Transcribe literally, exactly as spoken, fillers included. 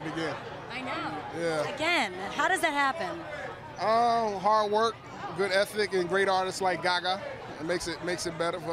again. I know. Yeah. Again. How does that happen? Um, hard work, good ethic, and great artists like Gaga. It makes it makes it better for